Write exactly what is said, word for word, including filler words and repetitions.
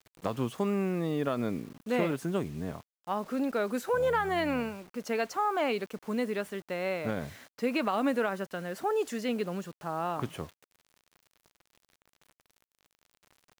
나도 손이라는 네. 표현을 쓴 적이 있네요. 아, 그러니까요. 그 손이라는 어... 그 제가 처음에 이렇게 보내드렸을 때 네. 되게 마음에 들어 하셨잖아요. 손이 주제인 게 너무 좋다. 그렇죠.